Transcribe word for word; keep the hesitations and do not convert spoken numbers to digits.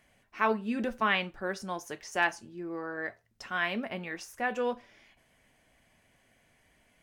how you define personal success, your time and your schedule.